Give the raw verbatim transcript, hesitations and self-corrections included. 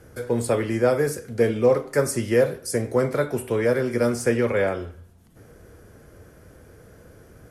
responsabilidades del Lord Canciller se encuentra custodiar el Gran Sello Real.